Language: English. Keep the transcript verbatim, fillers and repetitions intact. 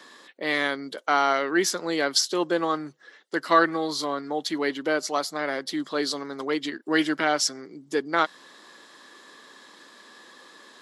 And uh, recently, I've still been on the Cardinals on multi-wager bets. Last night, I had two plays on them in the wager wager pass and did not